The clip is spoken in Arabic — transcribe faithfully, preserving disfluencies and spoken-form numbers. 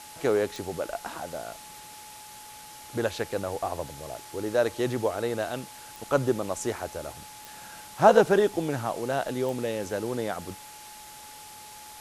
ويكشف بلاء هذا بلا شك أنه أعظم الضلال، ولذلك يجب علينا أن نقدم النصيحة لهم. هذا فريق من هؤلاء اليوم لا يزالون يعبدون